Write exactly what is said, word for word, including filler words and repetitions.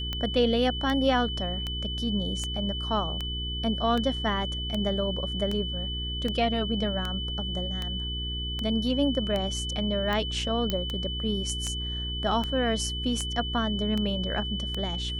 But they lay upon the altar the kidneys and the caul, and all the fat and the lobe of the liver, together with the rump of the lamb. Then giving the breast and the right shoulder to the priests, the offerers feast upon the remainder of the flesh